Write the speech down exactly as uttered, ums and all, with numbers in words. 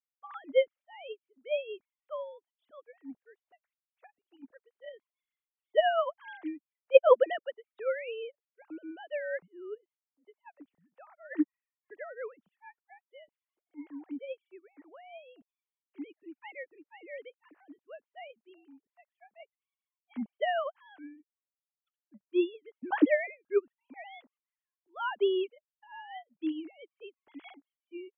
On this site, they sold children for sex trafficking purposes. So, um, they open up with a story from a mother who just happened to her daughter. Her daughter was track practice, and one day she ran away, and they couldn't find her, couldn't find her. They found her on this website being sex trafficked. And so, um, the, this mother and group of parents lobbied uh, the United States Senate to